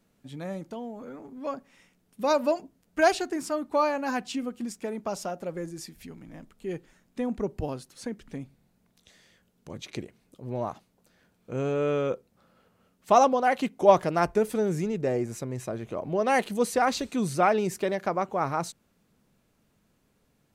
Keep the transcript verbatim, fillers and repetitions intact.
né? Então, eu vou, vai, vamos, preste atenção em qual é a narrativa que eles querem passar através desse filme, né? Porque tem um propósito, sempre tem. Pode crer. Vamos lá. Uh, fala Monark Coca, Nathan Franzini dez, essa mensagem aqui, ó. Monark, você acha que os aliens querem acabar com a raça